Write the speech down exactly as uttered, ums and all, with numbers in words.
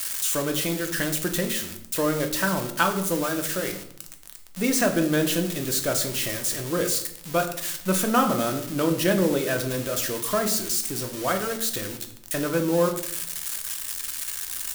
from a change of transportation, throwing a town out of the line of trade. These have been mentioned in discussing chance and risk, but the phenomenon, known generally as an industrial crisis, is of wider extent and of a more